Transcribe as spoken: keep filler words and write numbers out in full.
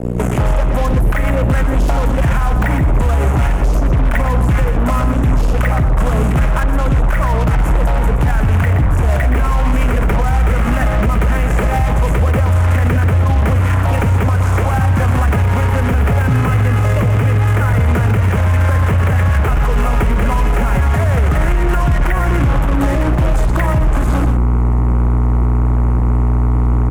Step on the field, let me show you how we play. Rose, mommy, you should upgrade. I know you're cold, I tip to the caliente. And I don't mean to brag or let my pain sag, but what else can I do with this much swag? I'm like rhythm and them, I am so big time, man. Respect to that, I could love you long time. Hey, ain't no party, man, what's going on?